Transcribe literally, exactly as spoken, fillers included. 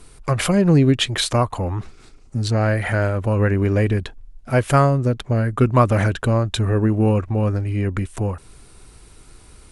On finally reaching Stockholm, as I have already related, I found that my good mother had gone to her reward more than a year before.